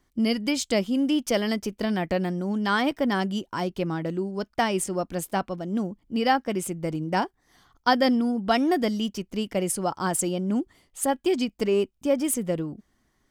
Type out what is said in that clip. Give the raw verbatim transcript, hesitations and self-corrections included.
ನಿರ್ದಿಷ್ಟ ಹಿಂದಿ ಚಲನಚಿತ್ರ ನಟನನ್ನು ನಾಯಕನಾಗಿ ಆಯ್ಕೆ ಮಾಡಲು ಒತ್ತಾಯಿಸುವ ಪ್ರಸ್ತಾಪವನ್ನು ನಿರಾಕರಿಸಿದ್ದರಿಂದ, ಅದನ್ನು ಬಣ್ಣದಲ್ಲಿ ಚಿತ್ರೀಕರಿಸುವ ಆಸೆಯನ್ನು ಸತ್ಯಜೀತ್ ರೇ ತ್ಯಜಿಸಿದರು.